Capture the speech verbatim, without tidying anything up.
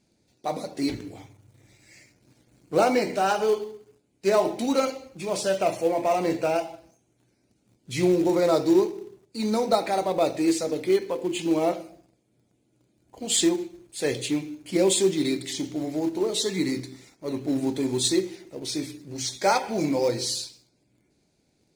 para bater, porra. Lamentável ter a altura, de uma certa forma, parlamentar de um governador e não dar cara para bater, sabe o quê? Para continuar com o seu certinho, que é o seu direito, que se o povo votou, é o seu direito. Mas o povo votou em você, para você buscar por nós